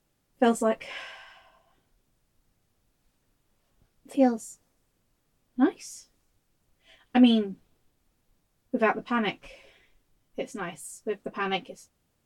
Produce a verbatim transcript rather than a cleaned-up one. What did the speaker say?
Feels like... Feels nice. I mean, without the panic, it's nice. With the panic, it's